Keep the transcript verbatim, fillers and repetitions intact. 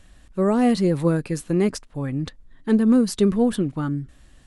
Variety of work is the next point, and a most important one.